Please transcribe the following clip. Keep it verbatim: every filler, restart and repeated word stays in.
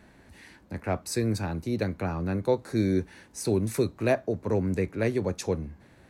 นะครับซึ่งสถานที่ดังกล่าวนั้นก็คือศูนย์ฝึกและอบรมเด็กและเยาวชน